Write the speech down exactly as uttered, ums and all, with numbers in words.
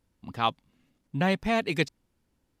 ครับนายแพทย์เอก